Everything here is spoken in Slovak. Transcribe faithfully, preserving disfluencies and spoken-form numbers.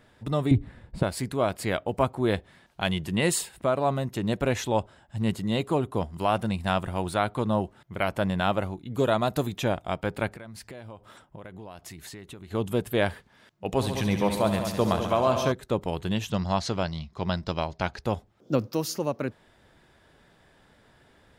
Obnovy sa situácia opakuje. Ani dnes v parlamente neprešlo hneď niekoľko vládnych návrhov zákonov, vrátane návrhu Igora Matoviča a Petra Kremského o regulácii v sieťových odvetviach. Opozičný poslanec Tomáš Valášek to po dnešnom hlasovaní komentoval takto. No doslova pred